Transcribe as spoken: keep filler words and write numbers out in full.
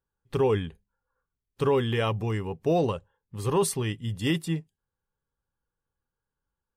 Тролль. Тролли обоего пола, взрослые и дети.